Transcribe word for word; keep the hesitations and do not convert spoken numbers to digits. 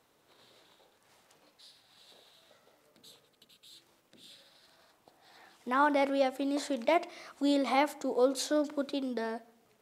Now that we are finished with that, we'll have to also put in the